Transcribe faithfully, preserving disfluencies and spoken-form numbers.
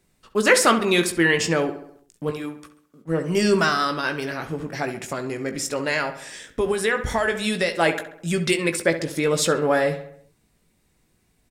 Was there something you experienced, you know, when you were a new mom? I mean, how, how do you define new? Maybe still now. But was there a part of you that, like, you didn't expect to feel a certain way?